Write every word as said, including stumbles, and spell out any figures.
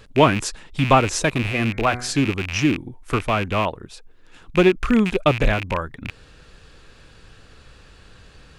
Once, he bought a second-hand black suit of a Jew for five dollars, but it proved a bad bargain.